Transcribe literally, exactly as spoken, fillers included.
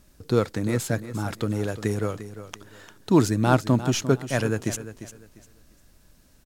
Történészek Márton életéről. Thurzy Márton püspök eredeti